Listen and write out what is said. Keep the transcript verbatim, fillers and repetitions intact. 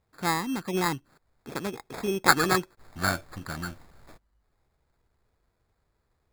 khó mà không làm. Dạ vâng ạ, xin cảm ơn ông. Vâng, không cảm ơn.